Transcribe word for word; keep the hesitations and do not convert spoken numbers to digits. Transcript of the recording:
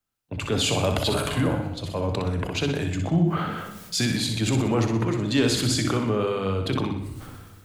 En tout cas sur la prod pure, ça fera vingt ans l'année prochaine, et du coup, c'est, c'est une question que moi je me pose, je me dis, est-ce que c'est comme, euh, tu sais, comme